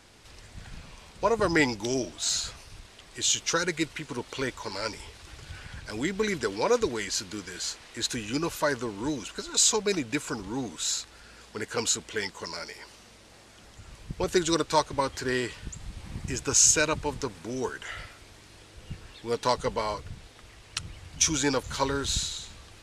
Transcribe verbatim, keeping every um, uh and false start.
One of our main goals is to try to get people to play Konami. And we believe that one of the ways to do this is to unify the rules, because there's so many different rules when it comes to playing Konami. One thing we're going to talk about today is the setup of the board. We're going to talk about choosing of colors,